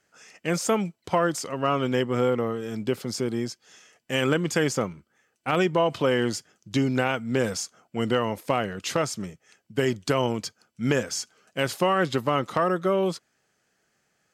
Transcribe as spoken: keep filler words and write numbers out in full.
in some parts around the neighborhood or in different cities. And let me tell you something. Alley ball players do not miss when they're on fire. Trust me, they don't miss. As far as Javon Carter goes,